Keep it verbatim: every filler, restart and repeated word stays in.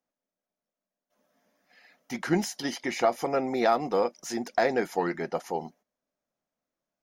Die künstlich geschaffenen Mäander sind eine Folge davon.